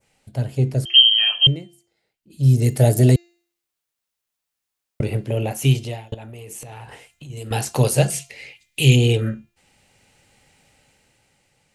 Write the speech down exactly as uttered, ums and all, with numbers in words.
tarjetas y detrás de la, por ejemplo, la silla, la mesa y demás cosas. em,